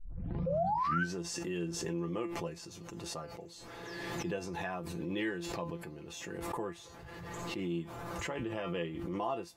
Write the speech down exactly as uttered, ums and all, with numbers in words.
Jesus is in remote places with the disciples. He doesn't have near as public a ministry. Of course, he tried to have a modest